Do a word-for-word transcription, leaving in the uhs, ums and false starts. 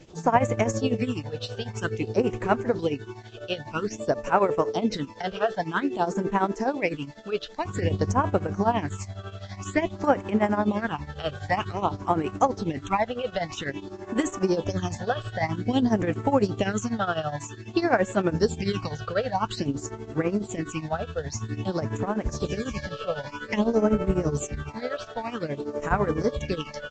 size S U V, which seats up to eight comfortably. It boasts a powerful engine and has a nine thousand pound tow rating, which puts it at the top of the class. Set foot in an Armada and set off on the ultimate driving adventure. This vehicle has less than one hundred forty thousand miles. Here are some of this vehicle's great options: rain-sensing wipers, electronic stability control, alloy wheels, rear spoiler, power liftgate,